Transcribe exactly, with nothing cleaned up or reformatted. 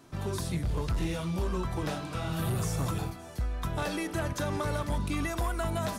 kosipote yango lokolanga Alida Jamala mokili monanga